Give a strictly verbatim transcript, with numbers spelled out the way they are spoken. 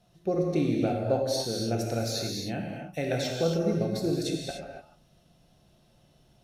Sportiva Box La Strassina è la squadra di box della città.